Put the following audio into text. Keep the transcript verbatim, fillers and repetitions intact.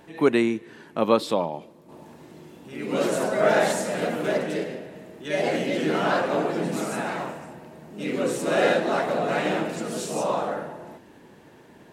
iniquity of us all. He was oppressed and afflicted, yet he did not open his mouth. He was led like a lamb to the slaughter,